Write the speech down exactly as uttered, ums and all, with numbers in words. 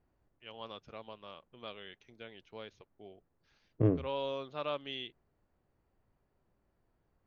영화나 드라마나 음악을 굉장히 좋아했었고, 음, 그런 사람이